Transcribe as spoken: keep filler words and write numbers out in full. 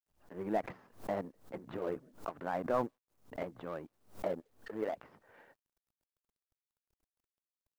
relax en enjoy. Of draai het om, enjoy en relax.